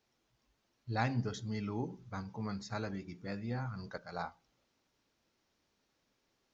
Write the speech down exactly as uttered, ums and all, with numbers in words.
L'any dos mil u vam començar la Viquipèdia en català.